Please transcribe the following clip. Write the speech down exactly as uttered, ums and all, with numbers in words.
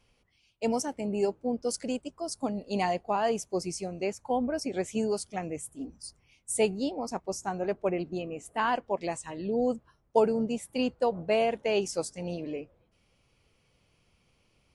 Hemos atendido puntos críticos con inadecuada disposición de escombros y residuos clandestinos. Seguimos apostándole por el bienestar, por la salud, por un distrito verde y sostenible.